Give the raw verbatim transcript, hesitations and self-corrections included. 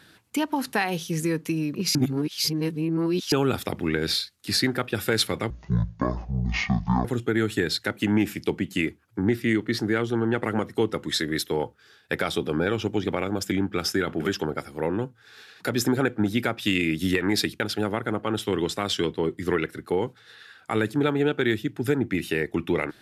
Τι από αυτά έχεις δει ότι η συνδυνού, η συνεδρινού, είχε όλα αυτά που λες και συν κάποια θέσφατα που υπάρχουν σε διάφορες περιοχές, κάποιοι μύθοι τοπικοί, μύθοι οι οποίοι συνδυάζονται με μια πραγματικότητα που έχει συμβεί στο εκάστοτε μέρος, όπως για παράδειγμα στη λίμνη Πλαστήρα που βρίσκομαι κάθε χρόνο. Κάποια στιγμή είχαν πνιγεί κάποιοι γηγενείς εκεί πέρα σε μια βάρκα να πάνε στο εργοστάσιο το υδροηλεκτρικό, αλλά εκεί μιλάμε για μια περιοχή που δεν υπήρχε κουλτούρα